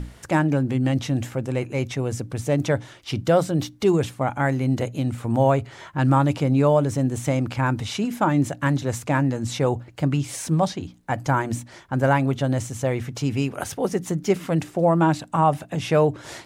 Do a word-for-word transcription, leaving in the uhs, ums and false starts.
Scandal been mentioned for the Late Late Show as a presenter. She doesn't do it for Arlinda in Fermoy. And Monica in Youghal is in the same camp. She finds Angela Scanlon's show can be smutty at times and the language unnecessary for T V. Well, I suppose it's a different format of a show.